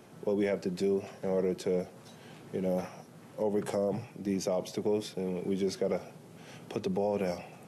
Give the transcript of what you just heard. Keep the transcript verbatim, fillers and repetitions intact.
what we have to do in order to, you know, overcome these obstacles, and we just got to put the ball down.